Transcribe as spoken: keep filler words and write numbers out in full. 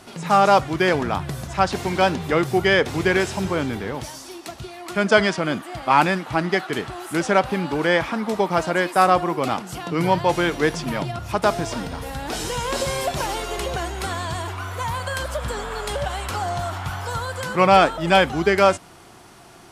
사하라 무대에 올라 사십 분간 열 곡의 무대를 선보였는데요. 현장에서는 많은 관객들이 르세라핌 노래 한국어 가사를 따라 부르거나 응원법을 외치며 화답했습니다. 그러나 이날 무대가